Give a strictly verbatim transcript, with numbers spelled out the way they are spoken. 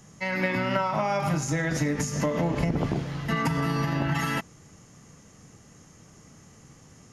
And in the officers had spoken.